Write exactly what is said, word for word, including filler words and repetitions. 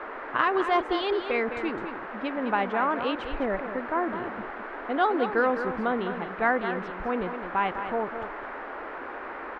I was at the inn fair too, given by John H. Parrott, her guardian, and only girls with money had guardians appointed by the court.